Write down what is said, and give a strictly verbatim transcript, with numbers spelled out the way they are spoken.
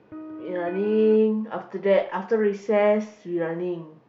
we running after that after recess we running